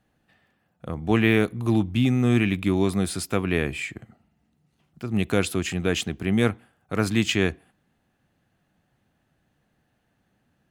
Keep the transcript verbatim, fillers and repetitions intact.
более глубинную религиозную составляющую. Это, мне кажется, очень удачный пример различия